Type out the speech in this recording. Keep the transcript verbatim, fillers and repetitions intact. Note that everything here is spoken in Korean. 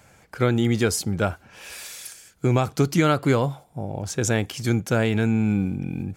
그런 이미지였습니다. 음악도 뛰어났고요. 어, 세상의 기준 따위는